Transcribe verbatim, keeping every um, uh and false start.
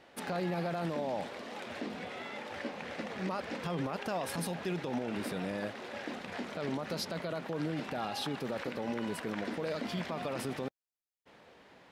使いながらの、ま、多分または誘ってると思うんですよね。多分また下からこう抜いたシュートだったと思うんですけども、これはキーパーからするとね